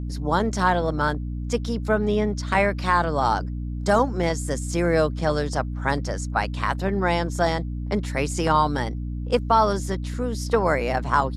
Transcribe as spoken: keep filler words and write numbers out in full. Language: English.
Just one title a month to keep from the entire catalog. Don't miss The Serial Killer's Apprentice by Katherine Ramsland and Tracy Ullman. It follows the true story of how